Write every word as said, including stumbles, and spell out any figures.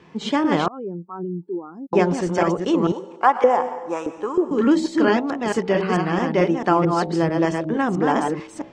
Chanel yang paling tua yang sejauh ini ada, yaitu blus krem sederhana dari tahun seribu sembilan ratus enam belas